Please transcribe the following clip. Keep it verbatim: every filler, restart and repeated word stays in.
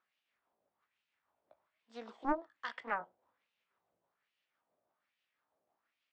Дельфин окно.